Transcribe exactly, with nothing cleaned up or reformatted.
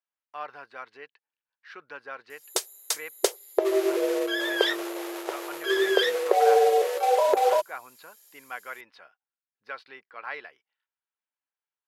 अर्ध जर्जेट, शुद्ध georgette, crepe, र अन्य कुनै कपडाहरू हल्का हुन्छ तिनमा गरिन्छ, जसले कढाईलाई